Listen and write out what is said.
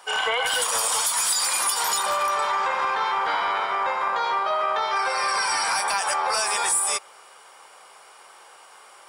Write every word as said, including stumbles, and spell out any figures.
I got the plug in the seat.